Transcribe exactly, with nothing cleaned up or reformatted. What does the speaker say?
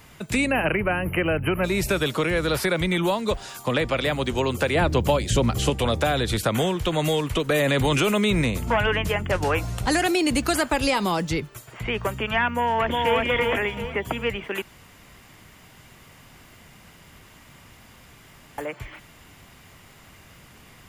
Mattina arriva anche la giornalista del Corriere della Sera Mini Luongo, con lei parliamo di volontariato, poi insomma sotto Natale ci sta molto ma molto bene. Buongiorno Minni. Buon lunedì anche a voi. Allora Minni, di cosa parliamo oggi? Sì, continuiamo a scegliere tra le iniziative di solidarietà.